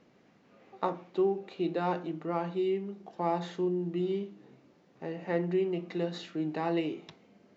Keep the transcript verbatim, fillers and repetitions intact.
Abdul Kadir Ibrahim Kwa Soon Bee and Henry Nicholas Ridley